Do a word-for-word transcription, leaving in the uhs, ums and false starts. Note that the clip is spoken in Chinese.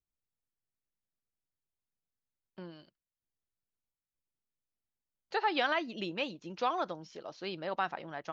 嗯，就它原来里里面已经装了东西了，所以没有办法用来装。